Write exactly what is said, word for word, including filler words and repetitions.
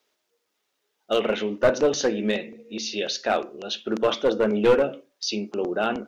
Els resultats del seguiment i, si escau, les propostes de millora s'inclouran